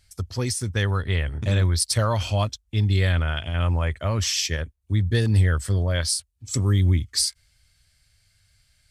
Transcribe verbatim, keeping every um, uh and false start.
the place that they were in, and it was Terre Haute, Indiana. And I'm like, oh shit, we've been here for the last three weeks.